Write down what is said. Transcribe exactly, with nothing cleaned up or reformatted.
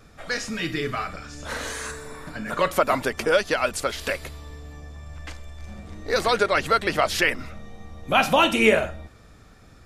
Wessen Idee war das? Eine gottverdammte Kirche als Versteck. Ihr solltet euch wirklich was schämen. Was wollt ihr?